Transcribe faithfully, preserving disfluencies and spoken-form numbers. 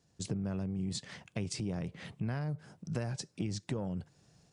the Mela Muse A T A. Now that is gone.